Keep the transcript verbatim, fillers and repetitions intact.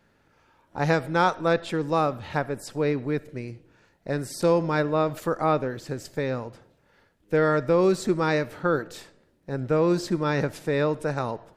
I have not let your love have its way with me, and so my love for others has failed. There are those whom I have hurt, and those whom I have failed to help.